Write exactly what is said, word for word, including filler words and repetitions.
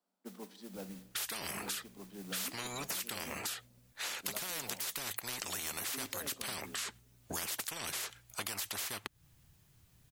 de profiter de la vie. Stones. Smooth stones. The kind that stack neatly in a shepherd's pouch. Rest flush against a shepherd.